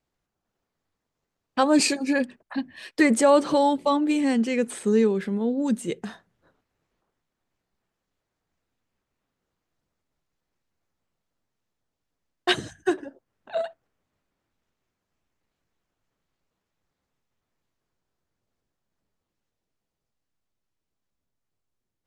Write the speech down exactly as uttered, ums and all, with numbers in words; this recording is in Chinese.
他们是不是对“交通方便”这个词有什么误解？